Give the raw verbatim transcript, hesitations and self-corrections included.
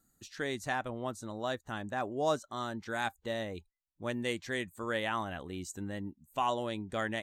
trades happen once in a lifetime. That was on draft day when they traded for Ray Allen, at least. And then following Garnett